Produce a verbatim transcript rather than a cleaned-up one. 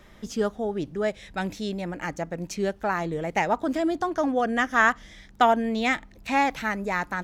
เชื้อโควิดด้วยบางทีเนี่ยมันอาจจะเป็นเชื้อกลายหรืออะไรแต่ว่าคนไข้ไม่ต้องกังวลนะคะตอนนี้แค่ทานยาตาม